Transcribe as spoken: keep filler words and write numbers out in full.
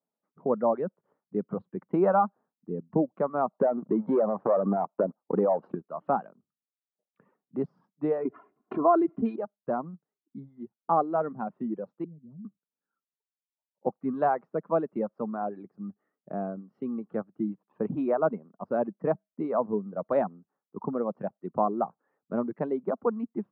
hårdraget. Det är prospektera, det är boka möten, det är genomföra möten och det är avsluta affären. Det, det är kvaliteten i alla de här fyra stegen. Och din lägsta kvalitet som är liksom eh, signifikativt för hela din. Alltså är det trettio av hundra på en, då kommer det vara trettio på alla. Men om du kan ligga på nittiofem